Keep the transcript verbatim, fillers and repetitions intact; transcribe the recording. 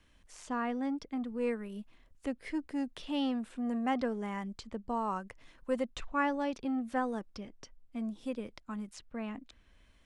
Silent and weary, the cuckoo came from the meadowland to the bog, where the twilight enveloped it and hid it on its branch.